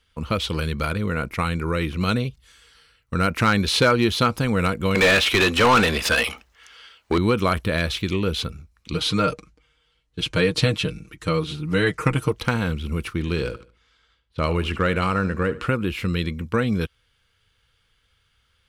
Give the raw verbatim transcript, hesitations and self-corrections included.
Don't hustle anybody. We're not trying to raise money. We're not trying to sell you something. We're not going to ask you to join anything. We would like to ask you to listen. Listen up. Just pay attention, because it's very critical times in which we live. It's always a great honor and a great privilege for me to bring the